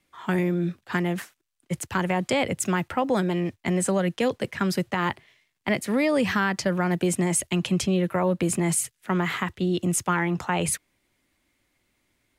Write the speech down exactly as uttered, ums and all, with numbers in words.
home kind of, it's part of our debt. It's my problem. And, and there's a lot of guilt that comes with that. And it's really hard to run a business and continue to grow a business from a happy, inspiring place.